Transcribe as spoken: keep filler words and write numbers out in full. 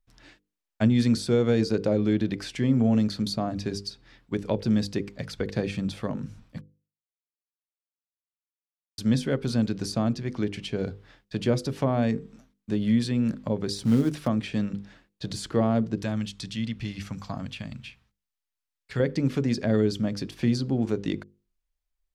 and using surveys that diluted extreme warnings from scientists with optimistic expectations from misrepresented the scientific literature to justify the using of a smooth function to describe the damage to G D P from climate change. Correcting for these errors makes it feasible that the